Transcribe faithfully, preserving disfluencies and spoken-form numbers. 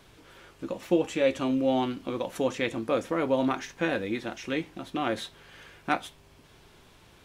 We've got forty-eight on one, and we've got forty-eight on both. Very well matched pair these, actually. That's nice. That's